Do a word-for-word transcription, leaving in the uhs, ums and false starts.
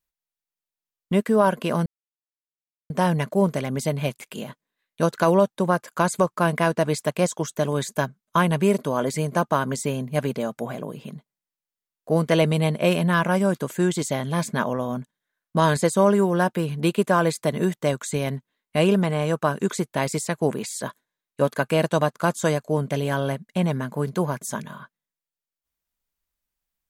Nykyarki on täynnä kuuntelemisen hetkiä, jotka ulottuvat kasvokkain käytävistä keskusteluista aina virtuaalisiin tapaamisiin ja videopuheluihin. Kuunteleminen ei enää rajoitu fyysiseen läsnäoloon, vaan se soljuu läpi digitaalisten yhteyksien ja ilmenee jopa yksittäisissä kuvissa, jotka kertovat katsojakuuntelijalle enemmän kuin tuhat sanaa.